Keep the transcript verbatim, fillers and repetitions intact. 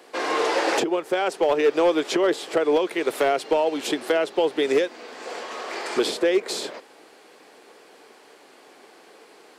two one fastball. He had no other choice to try to locate the fastball. We've seen fastballs being hit. Mistakes.